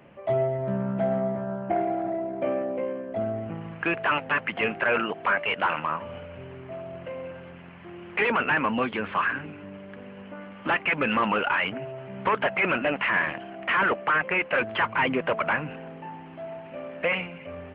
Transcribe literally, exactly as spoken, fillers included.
cứ tăng ta bị dương trâu lục ba cái đàn máu cái mình đây mà mưa dương xóa là cái mình mà mưa ấy tốt là cái mình đang thả thả lục ba cái trâu chắc ai vô tao mà đắng ê